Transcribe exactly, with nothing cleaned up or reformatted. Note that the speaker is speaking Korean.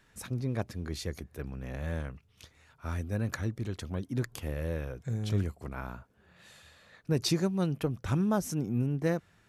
상징 같은 것이었기 때문에 아, 나는 갈비를 정말 이렇게 음. 즐겼구나. 근데 지금은 좀 단맛은 있는데